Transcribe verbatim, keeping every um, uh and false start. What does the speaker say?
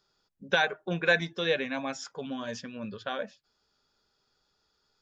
dar un granito de arena más como a ese mundo, ¿sabes?